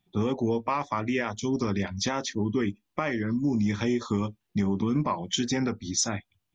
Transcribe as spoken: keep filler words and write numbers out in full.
德国巴伐利亚州的两家球队拜仁慕尼黑和纽伦堡之间的比赛。